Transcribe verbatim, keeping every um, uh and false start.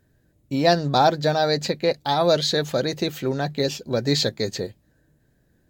Ian બાર જણાવે છે કે આ વર્ષે ફરીથી ફ્લૂના કેસ વધી શકે છે.